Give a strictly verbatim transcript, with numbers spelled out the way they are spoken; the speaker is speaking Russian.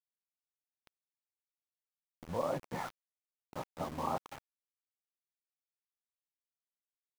Батя, автомат.